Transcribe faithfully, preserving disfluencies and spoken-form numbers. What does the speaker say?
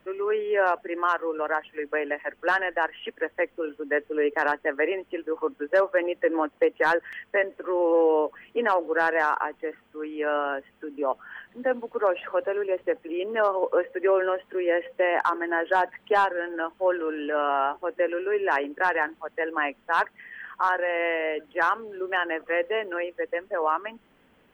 primarul orașului Băile Herculane, dar și prefectul județului Caraseverin, Silviu Hurduzeu, venit în mod special pentru inaugurarea acestui uh, studio. Suntem bucuroși, hotelul este plin, studioul nostru este amenajat chiar în holul uh, hotelului, la intrarea în hotel mai exact, are geam, lumea ne vede, noi vedem pe oameni.